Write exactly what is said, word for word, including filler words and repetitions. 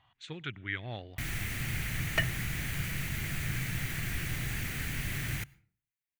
So did we all.